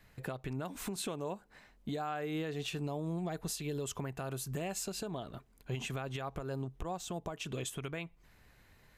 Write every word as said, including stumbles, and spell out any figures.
backup não funcionou. E aí a gente não vai conseguir ler os comentários dessa semana. A gente vai adiar para ler no próximo parte dois, tudo bem?